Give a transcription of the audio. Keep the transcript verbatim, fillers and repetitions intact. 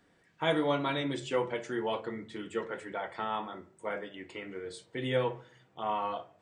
Hi everyone, my name is Joe Petrie. Welcome to joe petrie dot com. I'm glad that you came to this video. Uh,